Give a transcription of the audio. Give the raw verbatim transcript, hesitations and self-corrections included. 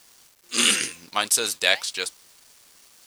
Mine says Dex, just